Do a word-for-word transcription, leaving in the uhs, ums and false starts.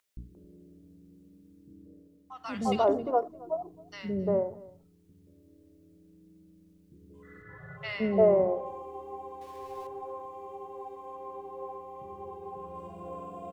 아, 아, 날씨가 날씨가 추워? 네. 네. 네. 네. 네.